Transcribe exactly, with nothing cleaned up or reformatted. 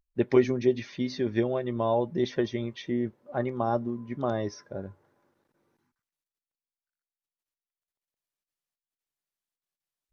Depois de um dia difícil, ver um animal deixa a gente animado demais, cara.